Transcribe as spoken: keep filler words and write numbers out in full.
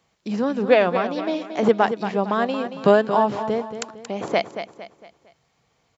You don't want to grab your money meh? As in, but if your money burn off, then very sad.